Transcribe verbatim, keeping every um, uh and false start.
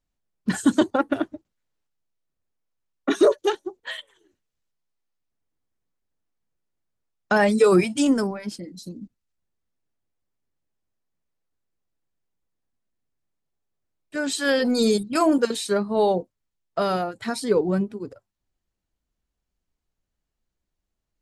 呃，有一定的危险性。就是你用的时候，呃，它是有温度的。